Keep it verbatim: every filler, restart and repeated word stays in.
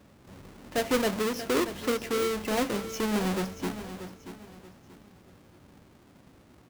Fairfield Methodist School, Potato Drive and Sin University.